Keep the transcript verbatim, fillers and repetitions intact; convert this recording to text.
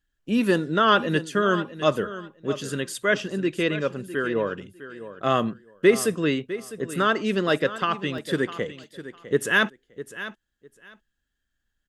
even not in a term other, which is an expression indicating of inferiority. Um, basically, it's not even like a topping to the cake. It's app. It's app.